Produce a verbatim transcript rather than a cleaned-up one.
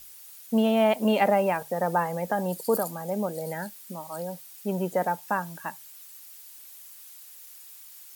มีมีอะไรอยากจะระบายไหมตอนนี้พูดออกมาได้หมดเลยนะหมอยินดีจะรับฟังค่ะ